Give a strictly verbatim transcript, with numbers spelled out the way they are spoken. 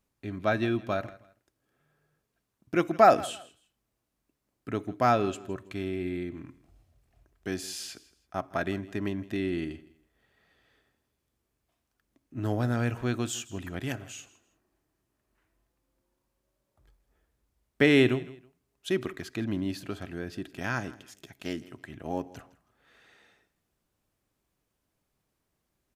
en Valledupar, preocupados, preocupados porque, pues, aparentemente no van a haber Juegos Bolivarianos. Pero, sí, porque es que el ministro salió a decir que ay, que es que aquello, que lo otro.